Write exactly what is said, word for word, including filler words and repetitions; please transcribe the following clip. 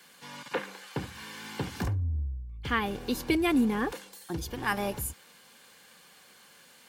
Hi, ich bin Janina. Und ich bin Alex.